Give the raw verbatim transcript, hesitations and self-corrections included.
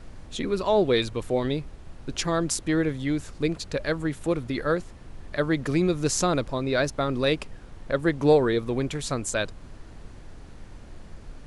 She was always before me, the charmed spirit of youth linked to every foot of the earth, every gleam of the sun upon the icebound lake, every glory of the winter sunset.